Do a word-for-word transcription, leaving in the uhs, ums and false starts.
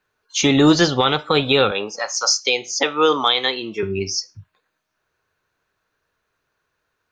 She loses one of her earrings and sustains several minor injuries.